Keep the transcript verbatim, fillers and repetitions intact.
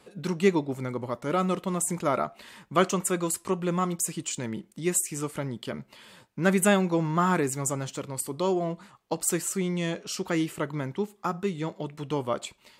drugiego głównego bohatera, Nortona Sinclaira, walczącego z problemami psychicznymi. Jest schizofrenikiem. Nawiedzają go mary związane z Czarną Stodołą, obsesyjnie szuka jej fragmentów, aby ją odbudować.